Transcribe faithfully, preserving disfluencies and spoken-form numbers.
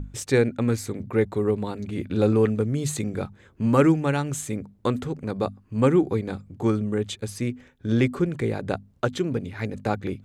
Eastern ꯑꯃꯁꯨꯡ Greco ꯔꯣꯃꯥꯟꯒꯤ ꯂꯂꯣꯟꯕ ꯃꯤꯁꯤꯡꯒ ꯃꯔꯨ ꯃꯔꯥꯡꯁꯤꯡ ꯑꯣꯟꯊꯣꯛꯅꯕ ꯃꯔꯨꯑꯣꯏꯅ ꯒꯨꯜ ꯃꯤꯔꯆ ꯑꯁꯤ ꯂꯤꯈꯨꯟ ꯀꯌꯥꯗ ꯑꯆꯨꯝꯕꯅꯤ ꯍꯥꯏꯅ ꯇꯥꯛꯂꯤ꯫